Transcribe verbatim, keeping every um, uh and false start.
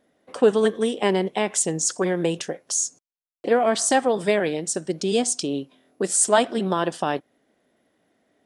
equivalently and an X and square matrix. There are several variants of the D S T with slightly modified